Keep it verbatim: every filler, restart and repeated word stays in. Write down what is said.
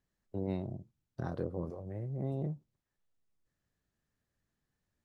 うん。なるほどね。